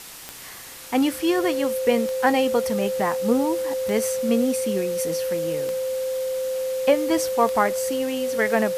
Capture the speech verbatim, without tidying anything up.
and you feel that you've been unable to make that move, this mini-series is for you. In this four-part series, we're going to